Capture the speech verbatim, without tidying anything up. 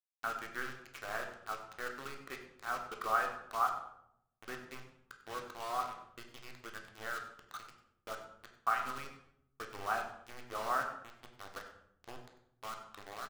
how to nurse the tread, how to carefully pick out the dry spot, lifting the forepaw and sticking it with an air of clean dust. And finally, for the last few yards, using the wet full front door.